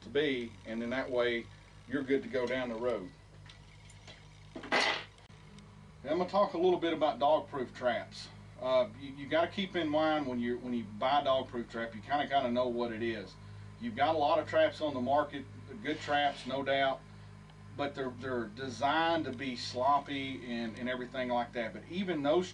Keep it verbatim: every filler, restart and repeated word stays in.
to be, and then that way you're good to go down the road. Now I'm going to talk a little bit about dog-proof traps. Uh, you you got to keep in mind when you when you buy a dog-proof trap, you kind of got to know what it is. You've got a lot of traps on the market, good traps, no doubt, but they're they're designed to be sloppy and and everything like that. But even those